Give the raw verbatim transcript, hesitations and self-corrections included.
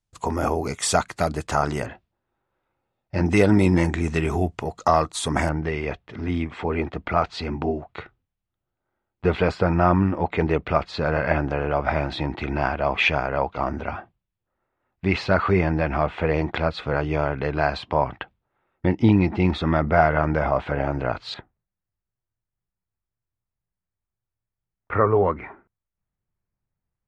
komma ihåg exakta detaljer. En del minnen glider ihop och allt som hände i ett liv får inte plats i en bok. De flesta namn och en del platser är ändrade av hänsyn till nära och kära och andra. Vissa skeenden har förenklats för att göra det läsbart, men ingenting som är bärande har förändrats. Prolog.